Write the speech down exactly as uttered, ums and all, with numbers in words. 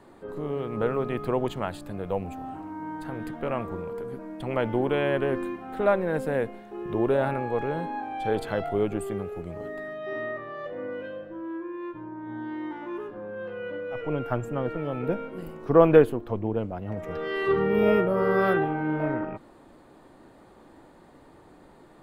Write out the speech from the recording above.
그 멜로디 들어보시면 아실 텐데 너무 좋아요. 참 특별한 곡인 것 같아요. 정말 노래를 클라리넷에 노래하는 거를 제일 잘 보여줄 수 있는 곡인 것 같아요. 악보는 단순하게 생겼는데 네. 그런 데일수록 더 노래를 많이 하면 좋아요.